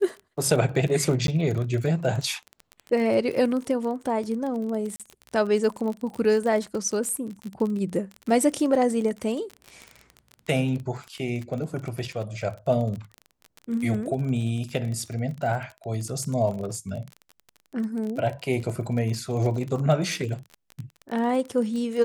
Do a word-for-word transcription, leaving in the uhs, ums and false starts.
Você vai perder seu dinheiro, de verdade. Sério, eu não tenho vontade, não, mas talvez eu coma por curiosidade, que eu sou assim, com comida. Mas aqui em Brasília tem? Tem, porque quando eu fui pro Festival do Japão, eu Uhum, comi querendo experimentar coisas novas, né? uhum. Pra quê que eu fui comer isso? Eu joguei tudo na lixeira. Ai, que horrível.